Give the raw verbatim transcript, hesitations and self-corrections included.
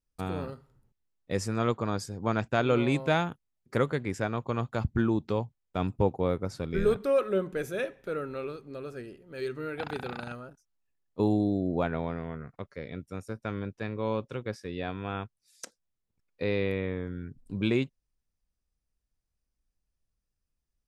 Ah, ¿Cómo? ese no lo conoces. Bueno, está No. Lolita. Creo que quizá no conozcas Pluto tampoco de casualidad. Pluto lo empecé, pero no lo, no lo seguí. Me vi el primer capítulo nada más. Uh, bueno, bueno, bueno. Ok, entonces también tengo otro que se llama eh, Bleach.